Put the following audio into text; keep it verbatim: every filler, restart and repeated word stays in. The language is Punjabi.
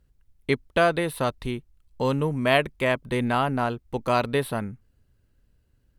ਇਪਟਾ ਦੇ ਸਾਥੀ ਉਹਨੂੰ ਮੈਡ-ਕੈਪ ਦੇ ਨਾਂ ਨਾਲ ਪੁਕਾਰਦੇ ਸਨ.